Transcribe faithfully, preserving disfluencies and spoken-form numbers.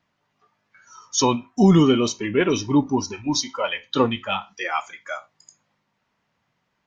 Son uno de los primeros grupos de música electrónica de África.